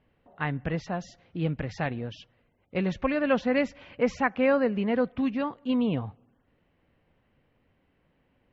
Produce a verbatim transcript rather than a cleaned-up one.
a empresas y empresarios. El expolio de los ERES es saqueo del dinero tuyo y mío.